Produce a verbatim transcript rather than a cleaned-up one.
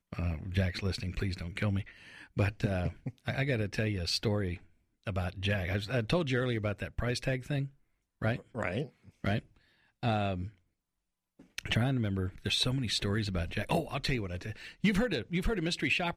Uh, Jack's listening. Please don't kill me. But uh, I, I got to tell you a story about Jack. I, was, I told you earlier about that price tag thing, right? Right. Right. Um, I'm trying to remember. There's so many stories about Jack. Oh, I'll tell you what I tell you. You've heard of, you've heard of Mystery Shopper.